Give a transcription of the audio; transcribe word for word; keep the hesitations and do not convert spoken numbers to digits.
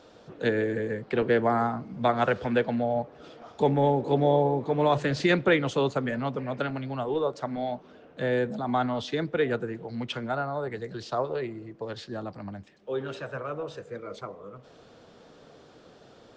Eh, creo que van, van a responder como, como, como, como lo hacen siempre, y nosotros también, ¿no? No tenemos ninguna duda, estamos eh, de la mano siempre, y ya te digo, con muchas ganas, ¿no?, de que llegue el sábado y poder sellar la permanencia. Hoy no se ha cerrado, se cierra el sábado, ¿no?